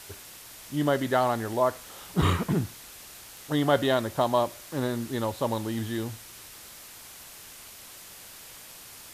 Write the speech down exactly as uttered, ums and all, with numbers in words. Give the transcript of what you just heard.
you might be down on your luck, or you might be on the come up, and then, you know, someone leaves you.